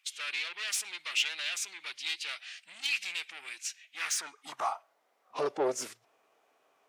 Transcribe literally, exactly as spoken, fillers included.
starý, alebo ja som iba žena, ja som iba dieťa. Nikdy nepovedz, ja som iba. Ale povedz,